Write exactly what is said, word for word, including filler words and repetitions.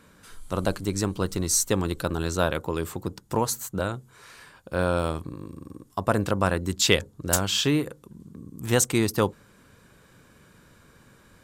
Dar dacă, de exemplu, la tine sistemul de canalizare acolo e făcut prost, da? Uh, apare întrebarea de ce, da? Și vezi că este o